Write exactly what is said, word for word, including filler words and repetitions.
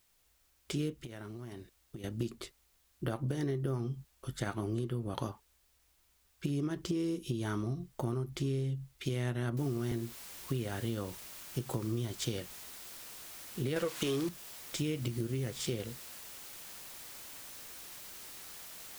tye pyerangwen wi abic dok bene dong ocako ngido woko. Pii matye i yamo kono tye pyera abongwen wi aryo i kom mia acel. Lyeto piny tye digri acel.